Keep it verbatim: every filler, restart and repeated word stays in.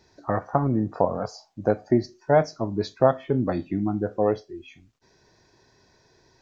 are found in forests that face threats of destruction by human deforestation.